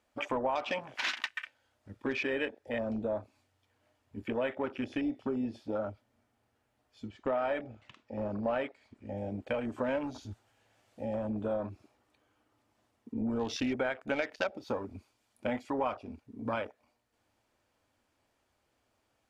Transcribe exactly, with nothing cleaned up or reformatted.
Thanks for watching. I appreciate it, and uh, if you like what you see, please uh, subscribe and like and tell your friends, and um, we'll see you back to the next episode. Thanks for watching. Bye.